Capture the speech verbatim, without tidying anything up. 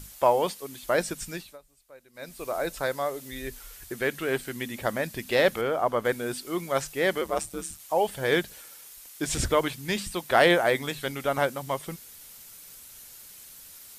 baust, und ich weiß jetzt nicht, was es bei Demenz oder Alzheimer irgendwie eventuell für Medikamente gäbe, aber wenn es irgendwas gäbe, was das aufhält, ist es, glaube ich, nicht so geil eigentlich, wenn du dann halt nochmal fünf